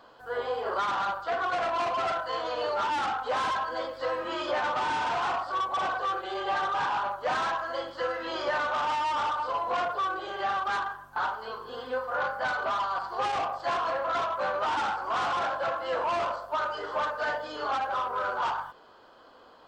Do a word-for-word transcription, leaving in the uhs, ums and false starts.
Сила, червоного сила, п'ятницю віяла, суботу міряла, п'ятницю віяла, суботу міряла, а в неділю продала, з хлопцями пропила, слава тобі, Господи, хоч до діла добрила.